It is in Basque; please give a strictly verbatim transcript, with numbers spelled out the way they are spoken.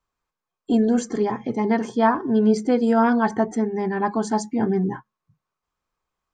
Industria eta Energia ministerioan gastatzen den halako zazpi omen da.